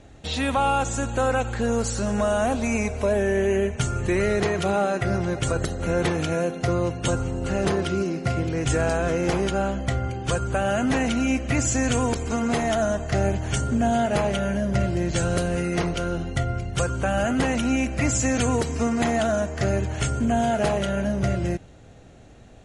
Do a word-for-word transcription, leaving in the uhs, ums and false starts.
विश्वास तो रख उस माली पर, तेरे भाग में पत्थर है तो पत्थर भी खिल जाएगा। पता नहीं किस रूप में आकर नारायण मिल जाएगा, पता नहीं किस रूप में आकर नारायण मिल